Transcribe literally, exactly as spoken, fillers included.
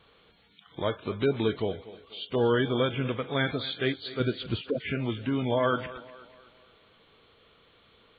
Like the biblical story, the legend of Atlantis states that its destruction was due in large